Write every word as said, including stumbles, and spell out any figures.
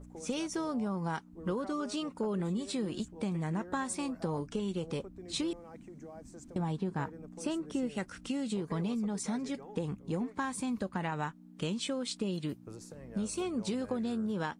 製造業が労働人口の にじゅういってんななパーセント を受け入れて首位ではいるが、せんきゅうひゃくきゅうじゅうごねんの さんじゅってんよんパーセント からは減少している。にせんじゅうごねんには